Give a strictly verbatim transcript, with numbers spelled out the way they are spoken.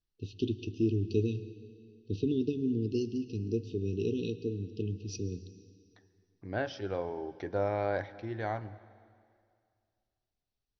التفكير الكتير وكده، ففي موضوع من المواضيع دي كان جات في بالي، إيه رأيك كده نتكلم فيه سوا؟ ماشي لو كده، احكي لي عنه.